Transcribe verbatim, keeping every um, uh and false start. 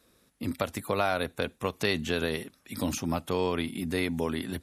in particolare per proteggere i consumatori, i deboli, le